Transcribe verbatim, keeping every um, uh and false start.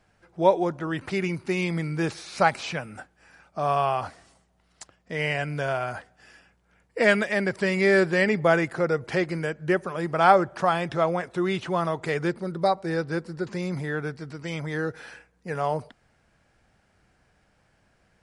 what was the repeating theme in this section? Uh, and uh, and and the thing is, anybody could have taken it differently, but I was trying to. I went through each one. Okay, this one's about this. This is the theme here. This is the theme here. You know.